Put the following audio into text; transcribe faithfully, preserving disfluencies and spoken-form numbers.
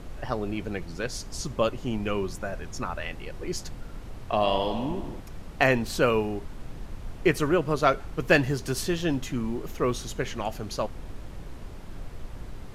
Helen even exists, but he knows that it's not Andy, at least. Um, and so it's a real puzzle. But then his decision to throw suspicion off himself